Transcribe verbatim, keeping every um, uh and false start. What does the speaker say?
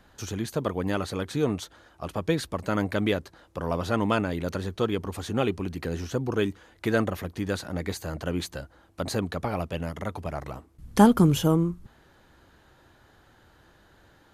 socialista per guanyar les eleccions. Els papers, per tant, han canviat, però la vessant humana i la trajectòria professional i política de Josep Borrell queden reflectides en aquesta entrevista. Pensem que paga la pena recuperar-la. Tal com som,